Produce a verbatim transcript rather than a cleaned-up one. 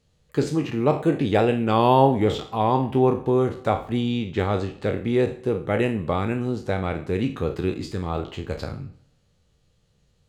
قٕسمٕچ لۄکٕٹ یَلہٕ ناو یۄس عام طور پٲٹھۍ تفریح، جہازٕچ تربیت تہٕ بڑٮ۪ن بانَن ہٕنٛز تیماردٲری خٲطرٕ استعمال چھِ گژھان۔